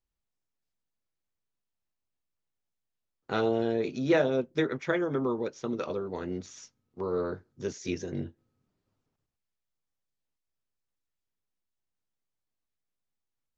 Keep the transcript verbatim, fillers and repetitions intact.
Uh, yeah, there, I'm trying to remember what some of the other ones were this season.